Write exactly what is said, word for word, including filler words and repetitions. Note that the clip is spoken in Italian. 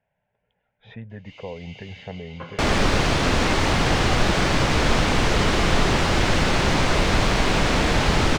Si dedicò intensamente